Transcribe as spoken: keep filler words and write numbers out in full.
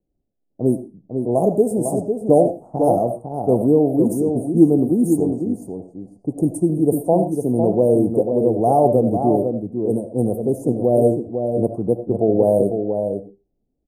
I mean, I mean, a lot of businesses, lot of businesses don't, have don't have the real the real human resources, resources to continue to function in a way that would allow them to do it in an efficient way, in a predictable way.